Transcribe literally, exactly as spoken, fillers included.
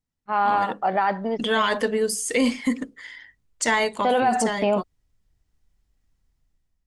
हाँ, और और रात भी उससे। रात भी उससे। चाय चलो कॉफी मैं चाय पूछती हूँ। कॉफी।